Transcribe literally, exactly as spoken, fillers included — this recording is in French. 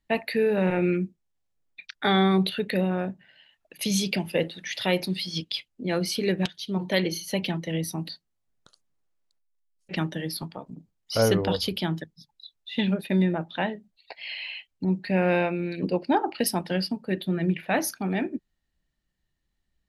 pas que euh, un truc euh, physique en fait, où tu travailles ton physique. Il y a aussi le partie mentale et c'est ça qui est intéressante. Qui est intéressant, pardon. C'est Ouais, je cette vois. partie qui est intéressante. Si je refais mieux ma phrase. Donc, euh, donc non, après c'est intéressant que ton ami le fasse quand même.